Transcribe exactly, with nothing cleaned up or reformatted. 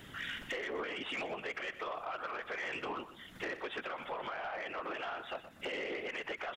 eh, hicimos un decreto al referéndum que después se transforma en ordenanza. Eh, en este caso